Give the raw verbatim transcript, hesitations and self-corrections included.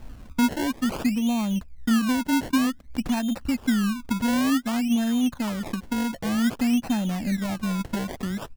This is she belonged. From the bacon smoke, to cabbage perfume, to Blaine, Wagnerian colors of food, Einstein, China, and Rockland posters.